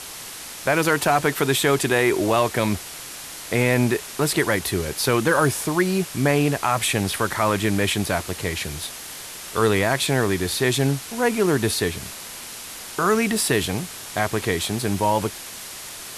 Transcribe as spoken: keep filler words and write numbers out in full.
That is our topic for the show today. Welcome. And let's get right to it. So there are three main options for college admissions applications: early action, early decision, regular decision. Early decision applications involve